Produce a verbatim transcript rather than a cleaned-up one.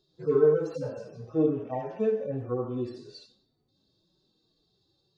derivative tenses, including active and verb uses.